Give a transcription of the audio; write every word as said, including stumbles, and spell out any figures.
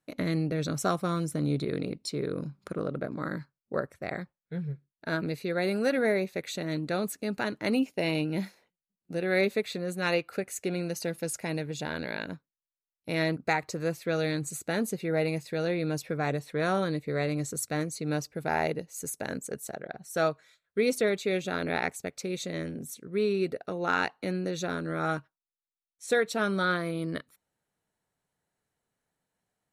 and there's no cell phones, then you do need to put a little bit more work there. Mm-hmm. Um, if you're writing literary fiction, don't skimp on anything. Literary fiction is not a quick skimming the surface kind of genre. And back to the thriller and suspense. If you're writing a thriller, you must provide a thrill. And if you're writing a suspense, you must provide suspense, et cetera. So research your genre expectations, read a lot in the genre, search online.